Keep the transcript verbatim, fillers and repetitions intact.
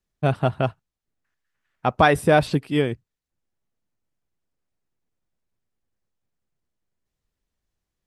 Rapaz, você acha que.